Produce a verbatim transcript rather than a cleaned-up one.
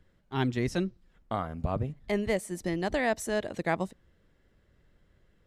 I'm Jason. I'm Bobby. And this has been another episode of the Gravel...